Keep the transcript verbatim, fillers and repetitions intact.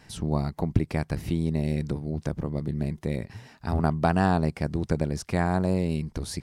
sua complicata fine dovuta probabilmente a una banale caduta dalle scale, intossicazione